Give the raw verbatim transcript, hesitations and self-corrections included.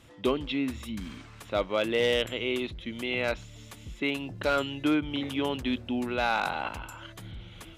Don Jay-Z, sa valeur est estimée à cinquante-deux millions de dollars.